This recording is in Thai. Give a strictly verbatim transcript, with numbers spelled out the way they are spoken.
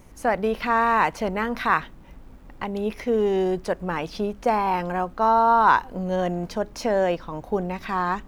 สวัสดีค่ะเชิญนั่งค่ะอันนี้คือจดหมายชี้แจงแล้วก็เงินชดเชยของคุณนะคะ